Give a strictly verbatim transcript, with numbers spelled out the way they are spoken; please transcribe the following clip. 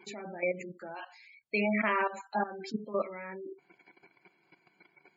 Surabaya juga. They have um, people around